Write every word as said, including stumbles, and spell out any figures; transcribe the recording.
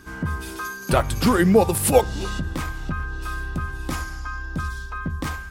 Doctor Dre, motherfucker.